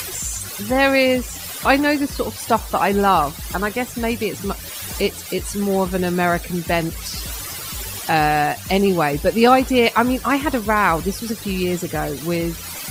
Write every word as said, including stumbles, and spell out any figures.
there is, I know the sort of stuff that I love, and I guess maybe it's it's it's more of an American bent uh, anyway. But the idea, I mean, I had a row. This was a few years ago with